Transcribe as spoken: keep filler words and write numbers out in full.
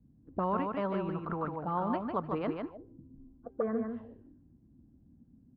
Tori, Elīnu Kroņkalni, labdien! Labdien!